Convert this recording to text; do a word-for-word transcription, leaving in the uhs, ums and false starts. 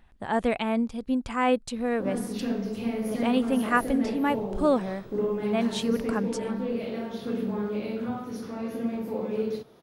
The other end had been tied to her wrist. If anything happened, he might pull her, and then she would come to him.